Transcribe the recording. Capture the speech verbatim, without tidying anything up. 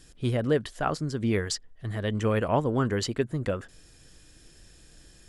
He had lived thousands of years, and had enjoyed all the wonders he could think of.